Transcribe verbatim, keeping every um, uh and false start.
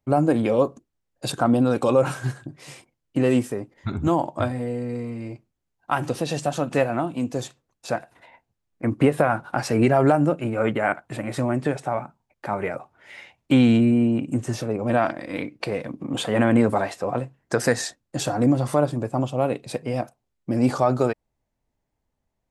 hablando y yo, eso cambiando de color. Y le dice, no, eh... ah, entonces está soltera, ¿no? Y entonces, o sea, empieza a seguir hablando y yo ya, en ese momento ya estaba cabreado. Y entonces le digo, mira, eh, que, o sea, yo no he venido para esto, ¿vale? Entonces, eso, salimos afuera, empezamos a hablar y o sea, ella me dijo algo